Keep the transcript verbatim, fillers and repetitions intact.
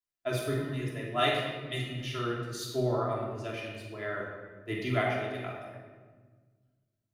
as frequently as they'd like, making sure to score on the possessions where they do actually get out there.